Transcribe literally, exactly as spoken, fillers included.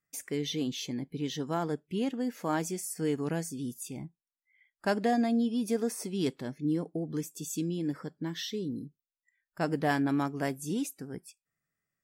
Китайская женщина переживала первый фазис своего развития, когда она не видела света вне области семейных отношений, когда она могла действовать